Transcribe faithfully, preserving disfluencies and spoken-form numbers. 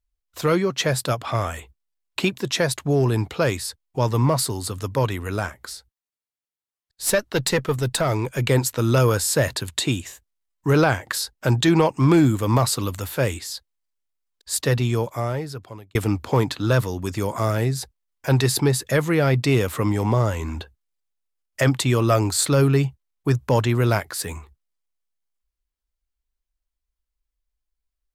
Throw your chest up high. Keep the chest wall in place while the muscles of the body relax. Set the tip of the tongue against the lower set of teeth. Relax and do not move a muscle of the face. Steady your eyes upon a given point level with your eyes and dismiss every idea from your mind. Empty your lungs slowly with body relaxing.